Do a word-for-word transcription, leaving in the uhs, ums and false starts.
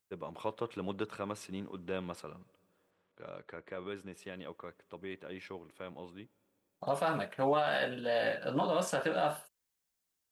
تبقى مخطط لمدة خمس سنين قدام مثلا، ك ك كبزنس يعني، او كطبيعة اي شغل، فاهم قصدي؟ اه فاهمك. هو ال- النقطة بس هتبقى